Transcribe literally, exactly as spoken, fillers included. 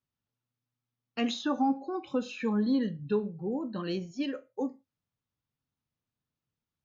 Elle se rencontre sur l'île Dogo dans les îles Oki.